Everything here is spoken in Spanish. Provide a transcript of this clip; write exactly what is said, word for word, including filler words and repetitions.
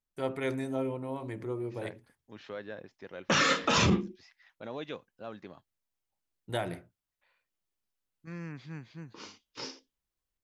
Estoy aprendiendo algo nuevo en mi propio país. Exacto. Ushuaia es Tierra del Fuego. Bueno, voy yo, la última. Dale. Mm, mm, mm.